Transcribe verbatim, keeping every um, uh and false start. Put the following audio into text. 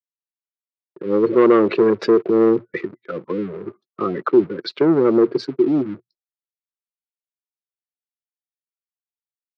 Uh, what's going on, Ken Tickler? Here we go. Boom. All right, cool. That's true. I'll make this super easy.